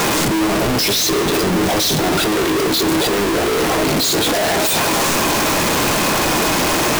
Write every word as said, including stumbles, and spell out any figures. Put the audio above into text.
We are interested in possible periods of periodic staff.